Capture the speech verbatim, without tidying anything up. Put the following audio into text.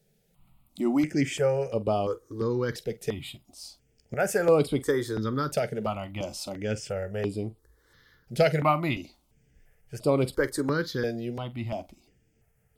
Your weekly show about low expectations. When I say low expectations, I'm not talking about our guests. Our guests are amazing. I'm talking about me. Just don't expect too much and you might be happy.